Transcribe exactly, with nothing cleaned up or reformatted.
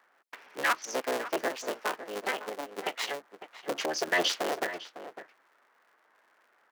not super vigorously fought the indictment conviction, which was eventually over.